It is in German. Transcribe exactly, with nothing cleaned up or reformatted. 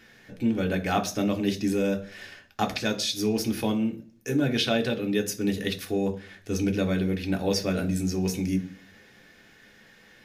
weil da gab es dann noch nicht diese Abklatschsoßen von, immer gescheitert, und jetzt bin ich echt froh, dass es mittlerweile wirklich eine Auswahl an diesen Soßen gibt.